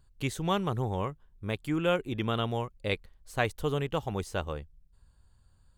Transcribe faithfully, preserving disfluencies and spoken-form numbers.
কিছুমান মানুহৰ macular oedema নামৰ এক স্বাস্থ্যজনিত সমস্যা হয়।